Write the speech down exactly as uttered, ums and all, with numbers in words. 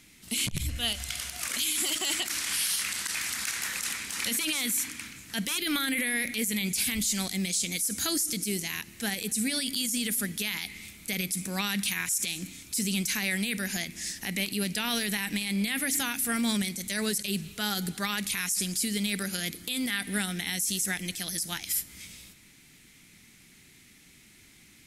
But the thing is, a baby monitor is an intentional emission. It's supposed to do that, but it's really easy to forget that it's broadcasting to the entire neighborhood. I bet you a dollar that man never thought for a moment that there was a bug broadcasting to the neighborhood in that room as he threatened to kill his wife.